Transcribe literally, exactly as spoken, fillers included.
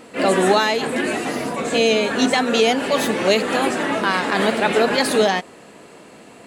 A Uruguay eh, y también, por supuesto, a, a nuestra propia ciudad.